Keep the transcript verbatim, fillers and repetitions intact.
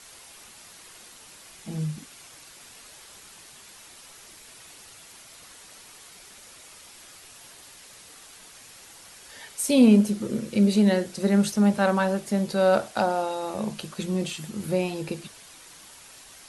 Hum. Sim, tipo, imagina, deveríamos também estar mais atento a a o que é que os miúdos veem, o que é que